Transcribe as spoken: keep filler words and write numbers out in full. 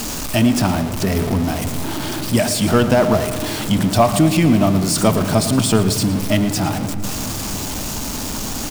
Anytime, day or night. Yes, you heard that right. You can talk to a human on the Discover customer service team anytime.